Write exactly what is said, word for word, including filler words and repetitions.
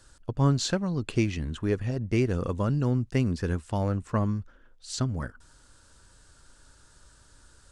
Upon several occasions, we have had data of unknown things that have fallen from somewhere.